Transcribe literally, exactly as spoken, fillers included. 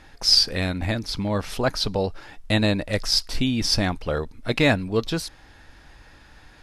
and hence more flexible N N X T sampler. Again, we'll just